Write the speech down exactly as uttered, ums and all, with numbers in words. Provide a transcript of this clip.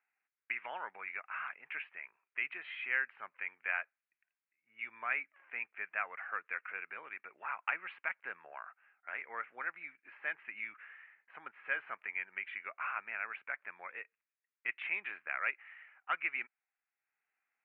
be vulnerable. You go, ah, interesting. They just shared something that you might think that that would hurt their credibility, but wow, I respect them more, right? Or if whenever you sense that you someone says something and it makes you go, ah, man, I respect them more, it it changes that, right? I'll give you